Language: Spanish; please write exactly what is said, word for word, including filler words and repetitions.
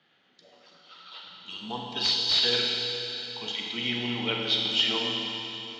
Los montes Cer constituyen un lugar de excursión.